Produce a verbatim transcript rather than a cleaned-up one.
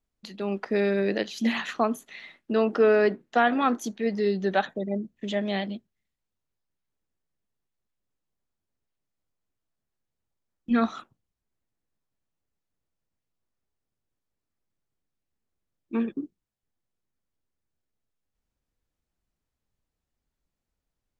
donc euh, dans le sud de la France. Donc, euh, parle-moi un petit peu de, de Barcelone. Je suis jamais allée. Non. Mhm.